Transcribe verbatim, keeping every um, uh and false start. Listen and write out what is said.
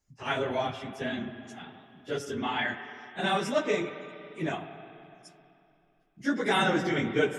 Tyler Washington, uh, Justin Meyer. And I was looking, you know, Drew Pagano is doing good